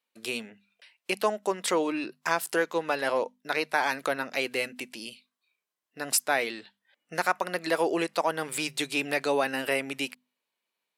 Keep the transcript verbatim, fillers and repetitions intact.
game. Itong control, after ko malaro, nakitaan ko ng identity, ng style, na kapag naglaro ulit ako ng video game na gawa ng Remedy,